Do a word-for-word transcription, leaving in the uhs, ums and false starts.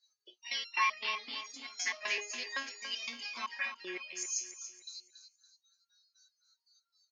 El panelismo desapareció de tiempo con rapidez.